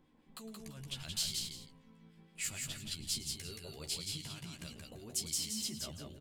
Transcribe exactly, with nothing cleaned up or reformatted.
高端产品，全程引进德国及意大利等国际先进的